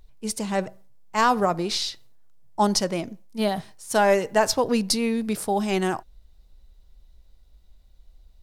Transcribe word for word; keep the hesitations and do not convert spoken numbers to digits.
is to have our rubbish onto them. Yeah. So that's what we do beforehand. And